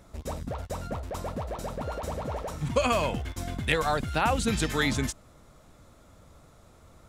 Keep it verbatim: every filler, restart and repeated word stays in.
Whoa! There are thousands of reasons